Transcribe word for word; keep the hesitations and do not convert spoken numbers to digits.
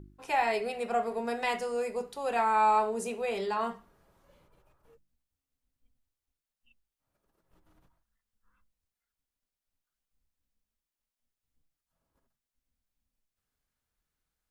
Ok, quindi proprio come metodo di cottura usi quella?